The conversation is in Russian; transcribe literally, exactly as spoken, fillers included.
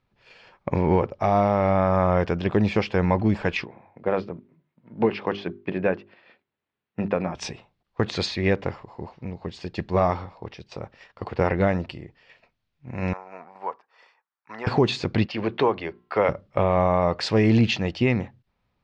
Вот. А это далеко не все, что я могу и хочу. Гораздо больше хочется передать интонацией. Хочется света, ну, хочется тепла, хочется какой-то органики. Вот. Мне хочется прийти в итоге к, к своей личной теме,